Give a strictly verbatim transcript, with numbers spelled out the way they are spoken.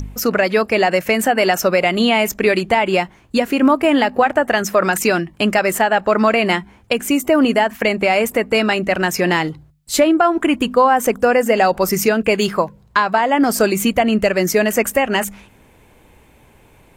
Subrayó que la defensa de la soberanía es prioritaria y afirmó que en la Cuarta Transformación, encabezada por Morena, existe unidad frente a este tema internacional. Sheinbaum criticó a sectores de la oposición que dijo, avalan o solicitan intervenciones externas